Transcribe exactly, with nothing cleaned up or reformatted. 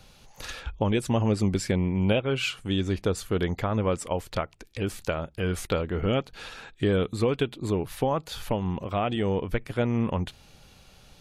Und jetzt machen wir es ein bisschen närrisch, wie sich das für den Karnevalsauftakt elfter elfter gehört. Ihr solltet sofort vom Radio wegrennen und